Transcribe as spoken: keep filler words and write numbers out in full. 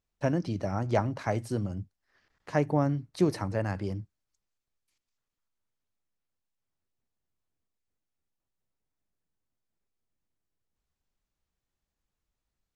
才能抵达阳台之门，开关就藏在那边。